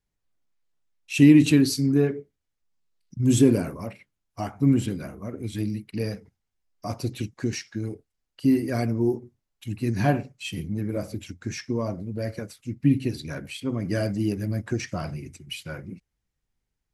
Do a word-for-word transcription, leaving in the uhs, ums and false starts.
Şehir içerisinde müzeler var. Farklı müzeler var. Özellikle Atatürk Köşkü, ki yani bu Türkiye'nin her şehrinde bir Atatürk Köşkü vardır. Belki Atatürk bir kez gelmiştir ama geldiği yer hemen köşk haline getirmişlerdir.